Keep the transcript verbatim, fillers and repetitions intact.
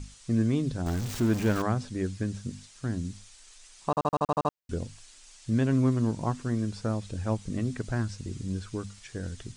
In the meantime, through the generosity of Vincent's friends, hospitals were built, and men and women were offering themselves to help in any capacity in this work of charity.